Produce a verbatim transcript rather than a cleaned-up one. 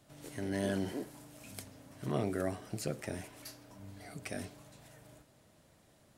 And then, come on girl, it's okay. You're okay.